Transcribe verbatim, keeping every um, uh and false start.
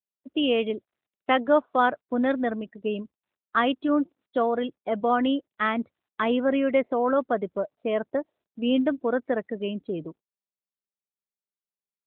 രണ്ടായിരത്തിയേഴിൽ tug of war പുനർനിർമ്മിക്കുകയും iTunes സ്റ്റോറിൽ ebony and ഐവറിയുടെ solo പതിപ്പ് ചേർത്ത് വീണ്ടും പുറത്തിറക്കുകയും ചെയ്തു.